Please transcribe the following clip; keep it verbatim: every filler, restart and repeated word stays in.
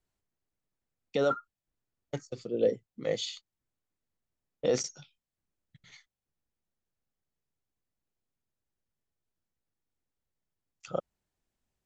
كده واحد صفر ليا. ماشي. اسأل.